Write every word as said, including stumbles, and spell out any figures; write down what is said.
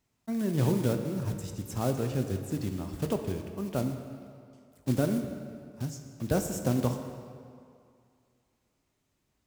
In den Jahrhunderten hat sich die Zahl solcher Sätze demnach verdoppelt. Und dann, und dann, was? Und das ist dann doch